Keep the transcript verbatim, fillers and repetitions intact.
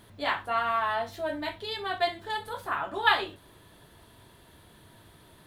อยากจะชวนแม็กกี้มาเป็นเพื่อนเจ้าสาวด้วย